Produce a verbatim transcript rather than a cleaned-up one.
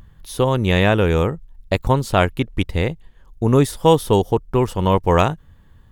উচ্চ ন্যায়ালয়ৰ এখন চাৰ্কিট পীঠে ঊনৈশ শ চৌসত্তৰ চনৰ পৰা